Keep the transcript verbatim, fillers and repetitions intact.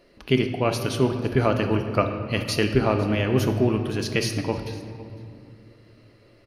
Kiriku aasta suurte pühade hulka ehk sel pühal on meie usukuulutuses keskne koht.